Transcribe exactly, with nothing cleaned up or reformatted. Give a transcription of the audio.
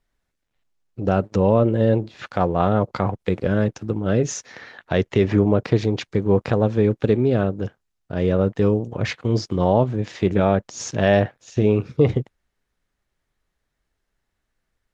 Dá dó, né, de ficar lá, o carro pegar e tudo mais. Aí teve uma que a gente pegou que ela veio premiada. Aí ela deu, acho que uns nove filhotes. É, sim.